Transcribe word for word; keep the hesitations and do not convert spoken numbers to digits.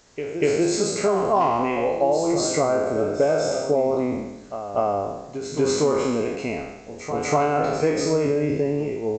If this is turned on, it will always strive for the best quality uh, distortion that it can. We'll try not to pixelate anything. It will